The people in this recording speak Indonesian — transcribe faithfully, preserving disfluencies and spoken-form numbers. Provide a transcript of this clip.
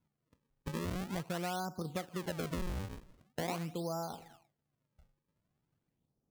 Masalah berbakti kepada orang tua